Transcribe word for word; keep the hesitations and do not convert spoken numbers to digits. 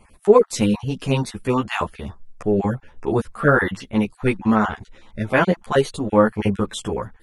fourteen, he came to Philadelphia, poor, but with courage and a quick mind, and found a place to work in a bookstore.